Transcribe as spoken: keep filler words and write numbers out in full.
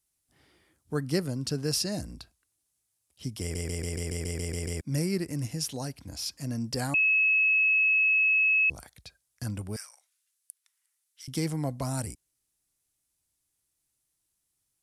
were given to this end. He gave made in his likeness and endowed intellect and will. He gave him a body